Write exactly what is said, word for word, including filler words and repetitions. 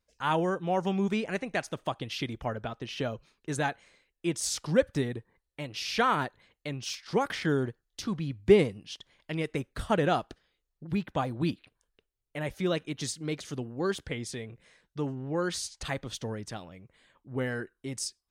our Marvel movie. And I think that's the fucking shitty part about this show, is that it's scripted and shot and structured to be binged, and yet they cut it up week by week. And I feel like it just makes for the worst pacing, the worst type of storytelling, where it's